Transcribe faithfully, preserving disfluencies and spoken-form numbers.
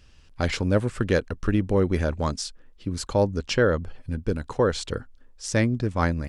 I shall never forget a pretty boy we had once. He was called the Cherub and had been a chorister, sang divinely.